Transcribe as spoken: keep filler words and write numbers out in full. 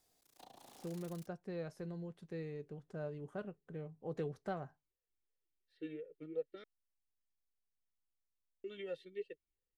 Según me contaste, hace no mucho te, te gusta dibujar, creo, o te gustaba. Sí, cuando estaba en animación digital,